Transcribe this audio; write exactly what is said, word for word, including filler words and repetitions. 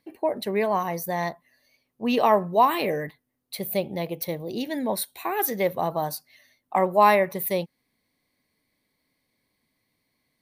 important to realize that we are wired to think negatively. Even the most positive of us are wired to think